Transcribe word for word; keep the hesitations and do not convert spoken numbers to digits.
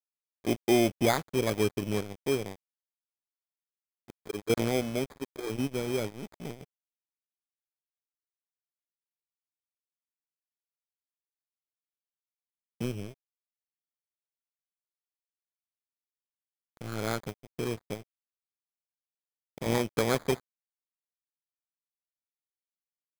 O, o Piastri ele largou em primeiro, não foi, né? Ele ganhou um monte de corrida aí, a última, né? Uhum. Caraca, que interessante. É, então essa